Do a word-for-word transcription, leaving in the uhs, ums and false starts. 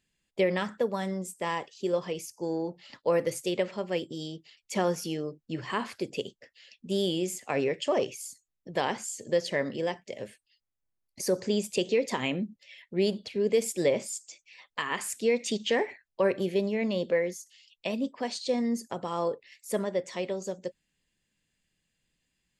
They're not the ones that Hilo High School or the state of Hawaii tells you you have to take. These are your choice, thus the term elective. So please take your time, read through this list, ask your teacher or even your neighbors any questions about some of the titles of the